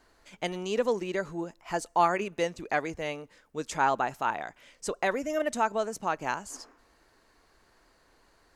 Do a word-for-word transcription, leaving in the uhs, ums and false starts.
and in need of a leader who has already been through everything with trial by fire. So everything I'm going to talk about in this podcast